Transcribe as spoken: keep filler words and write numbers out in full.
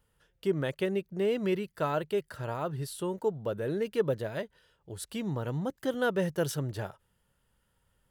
कि मैकेनिक ने मेरी कार के खराब हिस्सों को बदलने के बजाय उसकी मरम्मत करना बेहतर समझा।